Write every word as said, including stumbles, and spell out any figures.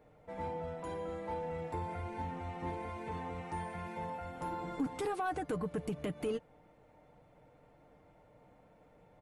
உத்தரவாத தொகுப்பு திட்டத்தில்